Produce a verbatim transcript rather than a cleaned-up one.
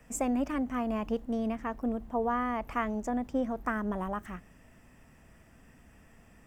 เซ็นให้ทันภายในอาทิตย์นี้นะคะคุณนุชเพราะว่าทางเจ้าหน้าที่เขาตามมาแล้วล่ะค่ะ